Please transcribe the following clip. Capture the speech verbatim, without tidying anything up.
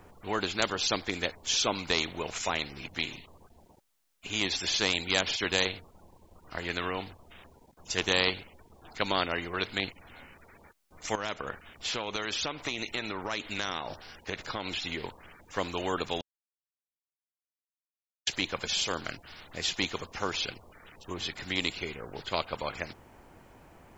The Lord is never something that someday will finally be. He is the same yesterday. Are you in the room? Today. Come on, are you with me? Forever. So there is something in the right now that comes to you from the word of the Lord. I speak of a sermon. I speak of a person who is a communicator. We'll talk about him.